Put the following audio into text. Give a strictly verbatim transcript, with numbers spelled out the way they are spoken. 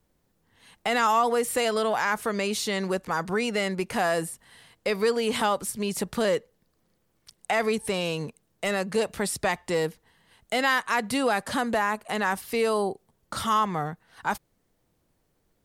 And I always say a little affirmation with my breathing because it really helps me to put everything in a good perspective. And I, I do. I come back and I feel calmer. I